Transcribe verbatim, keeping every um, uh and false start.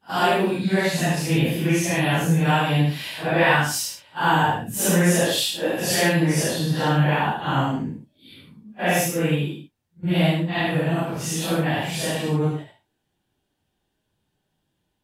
Uh, you actually sent it to me a few weeks ago now, something Guardian about uh, some research that Australian researchers have done about um, basically men and women, obviously talking about heterosexual